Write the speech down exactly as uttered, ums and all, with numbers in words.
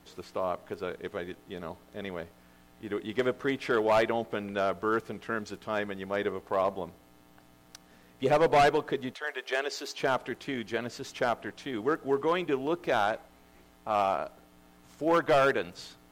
to stop because I, if I, you know, anyway, you do, you give a preacher a wide open uh, berth in terms of time, and you might have a problem. If you have a Bible, could you turn to Genesis chapter two? Genesis chapter two. We're we're going to look at uh, four gardens.